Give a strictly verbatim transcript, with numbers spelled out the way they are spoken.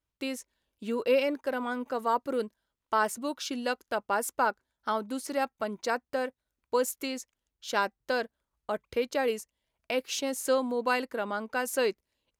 तीस युएएन क्रमांक वापरून पासबुक शिल्लक तपासपाक हांव दुसऱ्या पंच्यात्तर पस्तीस शात्तर अठ्ठेचाळीस एकशें स मोबायल क्रमांका सयत